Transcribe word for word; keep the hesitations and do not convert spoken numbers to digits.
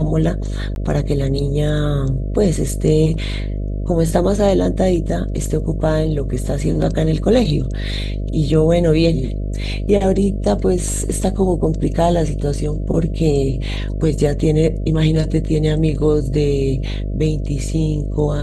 fórmula para que la niña pues esté, como está más adelantadita, esté ocupada en lo que está haciendo acá en el colegio. Y yo, bueno, bien. Y ahorita pues está como complicada la situación porque pues ya tiene, imagínate, tiene amigos de veinticinco